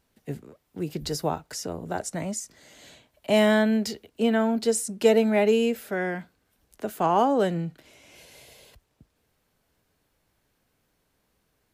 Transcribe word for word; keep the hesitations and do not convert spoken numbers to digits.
if we could just walk. So that's nice. And, you know, just getting ready for the fall and